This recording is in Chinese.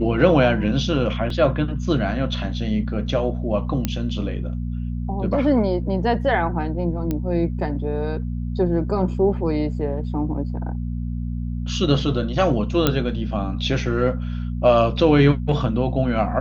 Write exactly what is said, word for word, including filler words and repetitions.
我认为啊，人是还是要跟自然要产生一个交互啊、共生之类的，哦，对吧？就是你你在自然环境中，你会感觉就是更舒服一些，生活起来。是的，是的，你像我住的这个地方，其实呃周围有很多公园，